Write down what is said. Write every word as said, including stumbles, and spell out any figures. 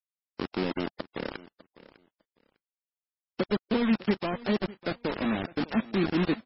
But before we keep on, I have a question to ask. I'm actually really